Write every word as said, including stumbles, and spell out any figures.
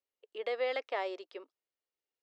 ഇടവേളയ്ക്കായിരിക്കും